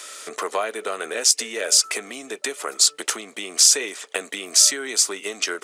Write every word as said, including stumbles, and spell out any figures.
provided on an S D S can mean the difference between being safe and being seriously injured